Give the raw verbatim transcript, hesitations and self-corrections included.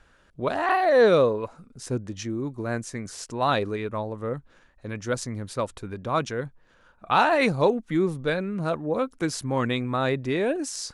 "Well," said the Jew, glancing slyly at Oliver and addressing himself to the Dodger, "I hope you've been at work this morning, my dears."